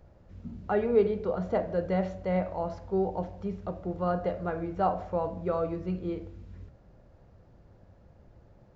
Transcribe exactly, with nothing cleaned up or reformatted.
are you ready to accept the death stare or scowl of disapproval that might result from your using it